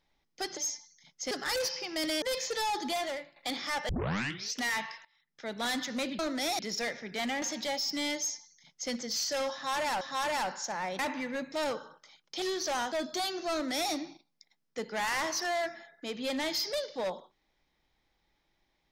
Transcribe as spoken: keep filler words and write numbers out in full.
Put this, some ice cream in it, mix it all together, and have a snack for lunch, or maybe dessert for dinner. Suggestion is, since it's so hot out, hot outside, grab your remote, take your shoes off, go dangle them in the grass, or maybe a nice swimming pool.